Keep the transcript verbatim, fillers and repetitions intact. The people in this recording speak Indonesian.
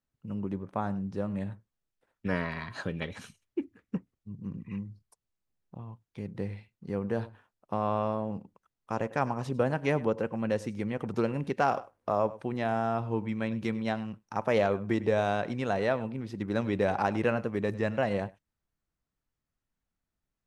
Nunggu libur panjang ya. Nah, benar. Mm-mm. Oke deh, ya udah. Em, Kak Reka, makasih banyak ya buat rekomendasi gamenya. Kebetulan kan kita eh, punya hobi main game yang apa ya, beda inilah ya, mungkin bisa dibilang beda aliran atau beda genre ya.